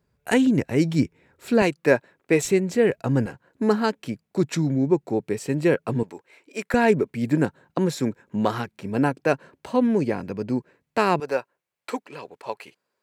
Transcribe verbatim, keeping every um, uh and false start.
ꯑꯩꯅ ꯑꯩꯒꯤ ꯐ꯭ꯂꯥꯏꯠꯇ ꯄꯦꯁꯦꯟꯖꯔ ꯑꯃꯅ ꯃꯍꯥꯛꯀꯤ ꯀꯨꯆꯨ ꯃꯨꯕ ꯀꯣ-ꯄꯦꯁꯦꯟꯖꯔ ꯑꯃꯕꯨ ꯏꯀꯥꯏꯕ ꯄꯤꯗꯨꯅ ꯑꯃꯁꯨꯡ ꯃꯍꯥꯛꯀꯤ ꯃꯅꯥꯛꯇ ꯐꯝꯃꯨ ꯌꯥꯗꯕꯗꯨ ꯇꯥꯕꯗ ꯊꯨꯛ ꯂꯥꯎꯕ ꯐꯥꯎꯈꯤ ꯫